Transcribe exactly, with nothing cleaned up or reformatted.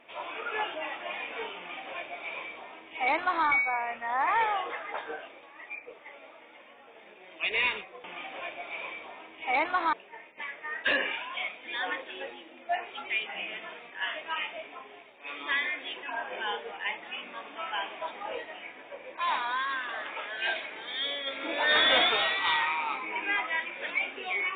Ayan, mahaba na. Okay na yan. Ayan, mahaba. Salamat sa pag-ibig. Sana di ka magbago at di magbabago. Ah!